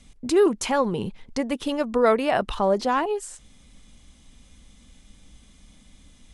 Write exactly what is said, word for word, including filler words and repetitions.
Do tell me, did the king of Barodia apologize?